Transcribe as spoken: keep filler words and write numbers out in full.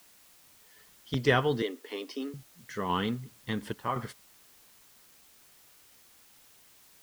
He dabbled in painting, drawing and photography.